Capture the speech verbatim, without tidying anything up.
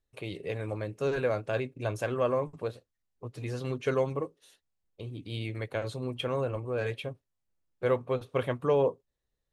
que en el momento de levantar y lanzar el balón, pues utilizas mucho el hombro y, y me canso mucho, ¿no? Del hombro derecho. Pero pues, por ejemplo,